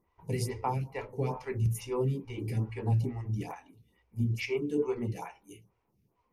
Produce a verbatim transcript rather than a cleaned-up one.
Prese parte a quattro edizioni dei campionati mondiali, vincendo due medaglie.